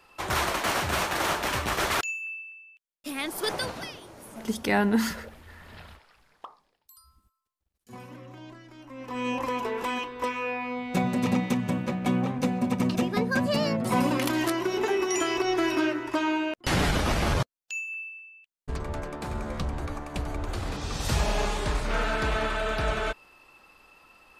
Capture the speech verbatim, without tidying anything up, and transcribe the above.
Wirklich gerne.